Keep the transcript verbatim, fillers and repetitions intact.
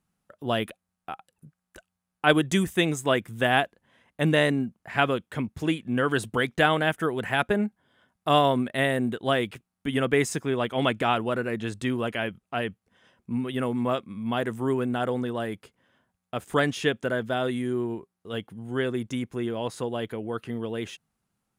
Like, I would do things like that and then have a complete nervous breakdown after it would happen. Um, and like, you know, basically like, oh my God, what did I just do? Like I, I, you know, m- might have ruined not only like a friendship that I value like really deeply, also like a working relationship.